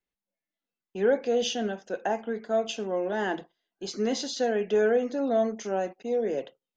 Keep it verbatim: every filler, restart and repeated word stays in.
Irrigation of the agricultural land is necessary during the long dry period.